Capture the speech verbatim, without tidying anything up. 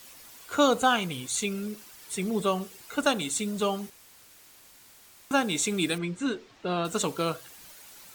刻在你心心目中，刻在你心中，刻在你心里的名字的这首歌。